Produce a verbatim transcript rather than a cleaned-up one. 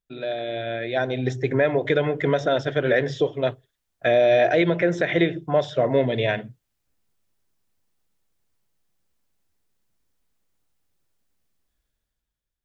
يعني الاستجمام وكده ممكن مثلا اسافر العين السخنه. آه، اي مكان ساحلي في مصر عموما يعني.